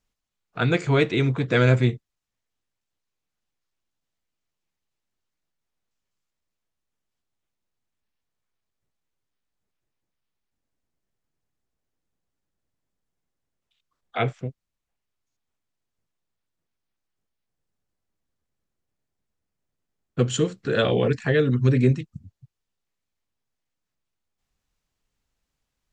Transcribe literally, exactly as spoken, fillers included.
عندك هوايات ايه ممكن تعملها فيه؟ عارفه. طب شفت او قريت حاجه لمحمود الجندي؟